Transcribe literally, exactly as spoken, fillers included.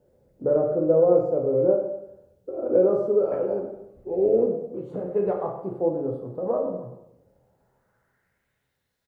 merakında varsa böyle, böyle nasıl böyle, o, sen de de aktif oluyorsun, tamam mı?